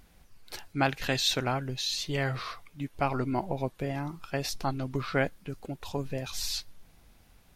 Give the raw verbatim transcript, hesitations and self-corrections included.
Malgré cela, le siège du Parlement européen reste un objet de controverse.